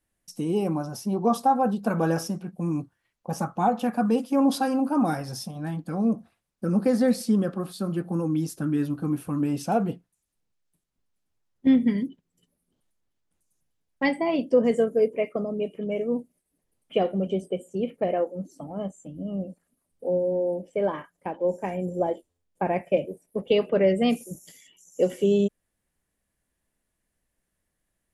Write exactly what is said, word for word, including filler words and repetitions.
Sistemas, assim, eu gostava de trabalhar sempre com, com essa parte e acabei que eu não saí nunca mais, assim, né? Então, eu nunca exerci minha profissão de economista mesmo que eu me formei, sabe? Uhum. Mas aí, tu resolveu ir para economia primeiro de algum motivo específico? Era algum sonho, assim? Ou, sei lá, acabou caindo lá de paraquedas? Porque eu, por exemplo, eu fiz